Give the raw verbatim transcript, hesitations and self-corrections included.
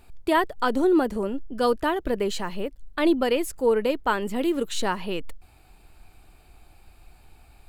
त्यात अधूनमधून गवताळ प्रदेश आहेत आणि बरेच कोरडे पानझडी वृक्ष आहेत.